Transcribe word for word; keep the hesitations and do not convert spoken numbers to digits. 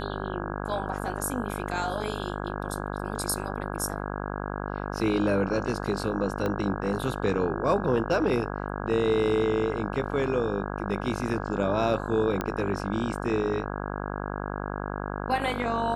y con bastante significado y, y por supuesto muchísimo aprendizaje. Sí, la verdad es que son bastante intensos, pero wow, coméntame de en qué fue lo, de qué hiciste tu trabajo, en qué te recibiste. Bueno, yo